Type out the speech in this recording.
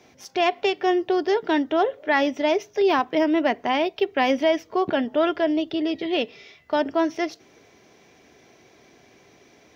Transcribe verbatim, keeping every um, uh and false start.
Step taken to the control price rise. तो यहाँ पे हमें बताया कि प्राइस राइज को कंट्रोल करने के लिए जो है कौन कौन से